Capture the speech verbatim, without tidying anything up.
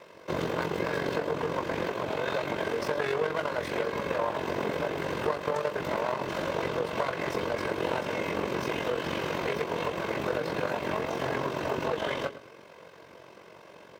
antes de cuando se le devuelvan a la ciudad con trabajo, cuatro horas de trabajo en los parques, en las salidas, en los vecinos, ese comportamiento de la ciudad.